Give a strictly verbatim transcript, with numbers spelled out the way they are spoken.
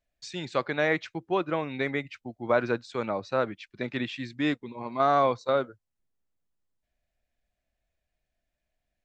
Sim, só que não é tipo podrão, não tem bem que tipo com vários adicional, sabe? Tipo, tem aquele X B com normal, sabe?